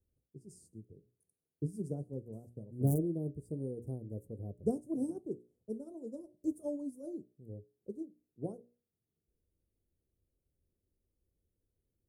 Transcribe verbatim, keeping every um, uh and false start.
This is stupid. This is exactly like the last battle. ninety-nine percent of the time, that's what happens. That's what happens. And not only that, it's always late. Yeah. Again, why?